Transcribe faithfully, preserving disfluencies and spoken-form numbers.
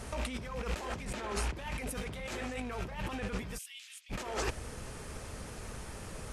Tokyo to poke his nose back into the game, and they know rap will never be the same as before.